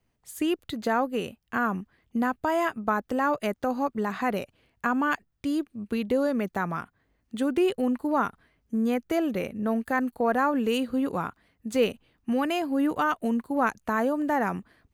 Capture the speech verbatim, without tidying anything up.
shift ᱡᱟᱣᱜᱮ ᱟᱢ ᱱᱟᱯᱟᱭᱟᱜ ᱵᱟᱛᱞᱟᱣ ᱮᱛᱚᱦᱚᱵ ᱞᱟᱦᱟᱨᱮ ᱟᱢᱟᱜ ᱴᱤᱯ ᱵᱤᱰᱟᱹᱣᱮ ᱢᱮᱛᱟᱢᱟ, ᱡᱩᱫᱤ ᱩᱱᱠᱩᱣᱟᱜ ᱧᱮᱛᱮᱞ ᱨᱮ ᱱᱚᱝᱠᱟᱱ ᱠᱚᱨᱟᱣ ᱞᱟᱹᱭ ᱦᱩᱭᱩᱜᱼᱟ ᱡᱮ ᱢᱚᱱᱮ ᱦᱩᱭᱩᱜᱼᱟ ᱩᱱᱠᱩᱣᱟᱜ ᱛᱟᱭᱚᱢ ᱫᱟᱨᱟᱢ